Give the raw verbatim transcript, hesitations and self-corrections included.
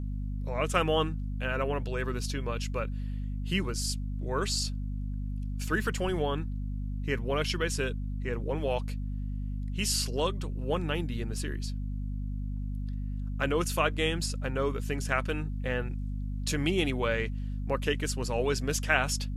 a lot of time on, and I don't want to belabor this too much, but he was worse. three for twenty-one. He had one extra base hit. He had one walk. He slugged one ninety in the series. I know it's five games. I know that things happen, and to me anyway, Markakis was always miscast